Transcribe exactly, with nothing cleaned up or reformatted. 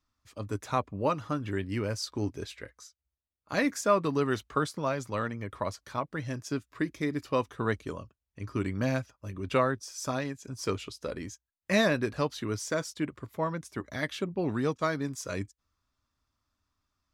of the top one hundred U S school districts. iExcel delivers personalized learning across a comprehensive pre-K to twelve curriculum, including math, language arts, science, and social studies, and it helps you assess student performance through actionable real-time insights